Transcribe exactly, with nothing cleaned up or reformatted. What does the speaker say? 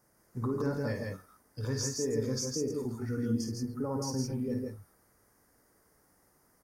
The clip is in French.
Gaudin R. Restez, restez, troupe jolie, c'est une plante singulière.